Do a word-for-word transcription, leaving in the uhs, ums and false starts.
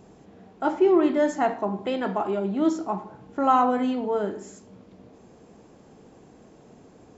A few readers have complained about your use of flowery words.